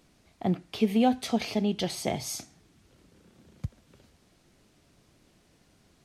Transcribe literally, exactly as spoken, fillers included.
yn cuddio twll yn ei drysys.